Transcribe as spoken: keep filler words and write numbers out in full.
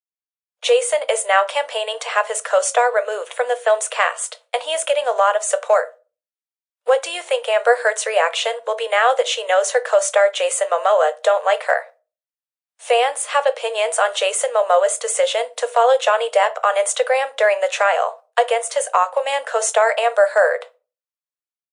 Jason is now campaigning to have his co-star removed from the film's cast, and he is getting a lot of support. What do you think Amber Heard's reaction will be now that she knows her co-star Jason Momoa don't like her? Fans have opinions on Jason Momoa's decision to follow Johnny Depp on Instagram during the trial against his Aquaman co-star Amber Heard.